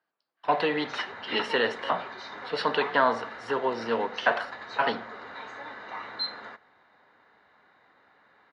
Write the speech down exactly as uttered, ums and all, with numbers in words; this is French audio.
trente-huit quai Célestin, soixante-quinze zéro zéro quatre, Paris.